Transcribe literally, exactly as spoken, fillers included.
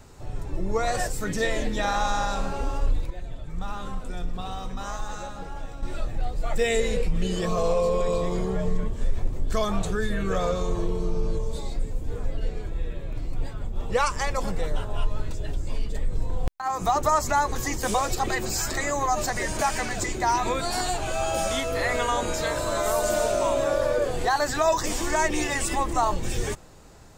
West Virginia, Mountain Mama, take me home, country roads. Ja, en nog een keer. Nou, wat was nou precies de boodschap? Even schreeuwen, want ze hebben hier takkenmuziek aan. Moet niet Engeland zeggen, maar wel Schotland. Ja, dat is logisch, we zijn hier in Schotland.